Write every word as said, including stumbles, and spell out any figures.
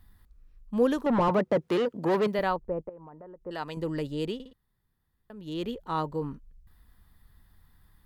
முலுகு மாவட்டத்தில் கோவிந்தராவ்பேட்டை மண்டலத்தில் அமைந்துள்ள ஏரி ஏரி ஆகும்.